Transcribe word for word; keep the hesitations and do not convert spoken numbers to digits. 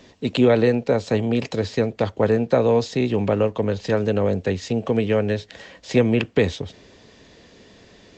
equivalente a seis mil trescientas cuarenta dosis y un valor comercial de noventa y cinco millones cien mil pesos.